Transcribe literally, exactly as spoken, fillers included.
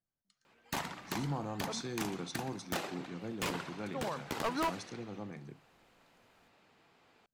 Viimane annab seejuures noorusliku ja väljamõeldud välimuse, mis naistele väga meeldib.